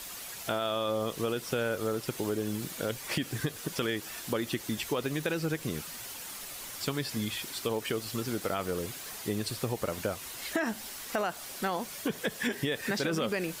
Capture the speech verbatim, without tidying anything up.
Uh, velice, velice povedený uh, chyt, celý balíček klíčku. A teď mi, Terezo, řekni, co myslíš z toho všeho, co jsme si vyprávěli? Je něco z toho pravda? Hele, no. Je, naše Terezo, oblíbený.